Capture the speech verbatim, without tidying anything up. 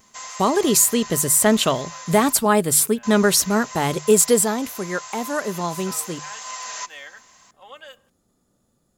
Quality sleep is essential. That's why the Sleep Number Smart Bed is designed for your ever-evolving sleep